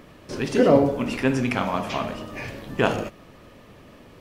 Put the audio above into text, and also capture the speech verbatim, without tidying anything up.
Richtig? Genau. Und ich grinse in die Kamera und freue mich. Ja.